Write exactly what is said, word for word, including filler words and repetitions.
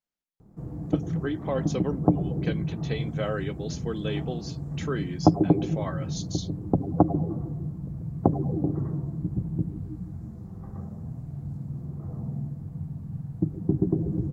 The three parts of a rule can contain variables for labels, trees, and forests.